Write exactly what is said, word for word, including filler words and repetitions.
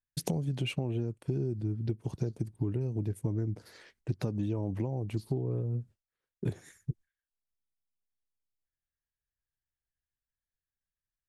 juste envie de changer un peu, de, de porter un peu de couleur, ou des fois même de t'habiller en blanc. Du coup, euh,